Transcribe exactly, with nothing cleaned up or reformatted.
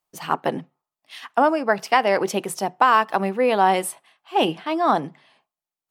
happen. And when we work together, we take a step back and we realize, hey, hang on,